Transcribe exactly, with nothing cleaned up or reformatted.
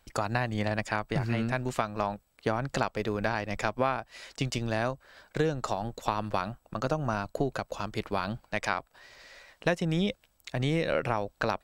ก่อนหน้านี้แล้วนะครับอยากให้ท่านผู้ฟังลองย้อนกลับไปดูได้นะครับว่าจริงๆแล้วเรื่องของความหวังมันก็ต้องมาคู่กับความผิดหวังนะครับแล้วทีนี้อันนี้เรากลับ